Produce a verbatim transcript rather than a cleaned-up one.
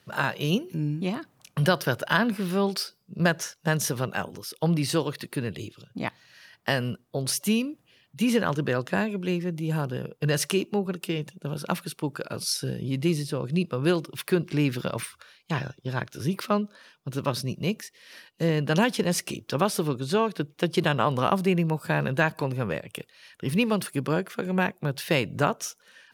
A één. Mm. Ja. Dat werd aangevuld met mensen van elders, om die zorg te kunnen leveren. Ja. En ons team, die zijn altijd bij elkaar gebleven. Die hadden een escape-mogelijkheid. Dat was afgesproken als uh, je deze zorg niet meer wilt of kunt leveren, of ja, je raakt er ziek van, want het was niet niks. Uh, dan had je een escape. Daar was ervoor gezorgd dat, dat je naar een andere afdeling mocht gaan en daar kon gaan werken. Er heeft niemand gebruik van gemaakt, maar het feit dat